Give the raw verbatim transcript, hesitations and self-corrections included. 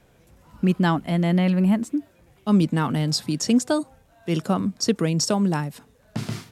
Mit navn er Nanna Elving Hansen. Og mit navn er Anne-Sophie Tingsted. Velkommen til Brainstorm Live.